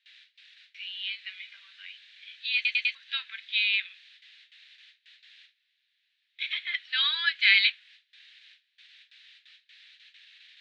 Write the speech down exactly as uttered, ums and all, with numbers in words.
Sí, él también está jugando ahí. Y es, es, es justo porque... no, ya él es